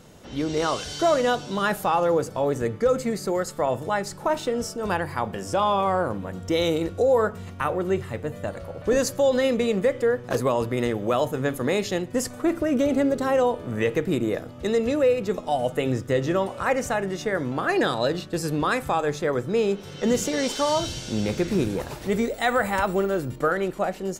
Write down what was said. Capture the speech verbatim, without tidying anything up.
You nailed it. Growing up, my father was always the go-to source for all of life's questions, no matter how bizarre or mundane or outwardly hypothetical. With his full name being Victor, as well as being a wealth of information, this quickly gained him the title Wikipedia. In the new age of all things digital, I decided to share my knowledge, just as my father shared with me, in this series called Nikipedia. And if you ever have one of those burning questions